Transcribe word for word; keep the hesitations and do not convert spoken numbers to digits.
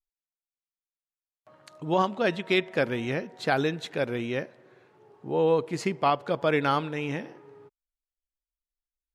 वो हमको एजुकेट कर रही है, चैलेंज कर रही है, वो किसी पाप का परिणाम नहीं है।